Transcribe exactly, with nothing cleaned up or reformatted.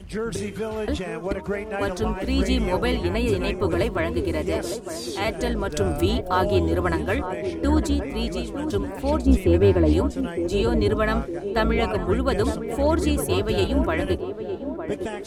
மற்றும் three G mobile இணைய இணைப்புகளை வழங்குகிறது. ஏர்டெல் மற்றும் வி ஆகிய நிறுவனங்கள் டூ ஜி, த்ரீ ஜி மற்றும் ஃபோர் ஜி சேவைகளையும், ஜியோ நிறுவனம் தமிழகம் முழுவதும் ஃபோர் ஜி சேவையையும் வழங்குகிறது.